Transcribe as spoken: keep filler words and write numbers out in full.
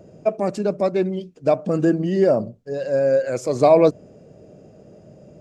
A partir da pandemia, da pandemia é, é, essas aulas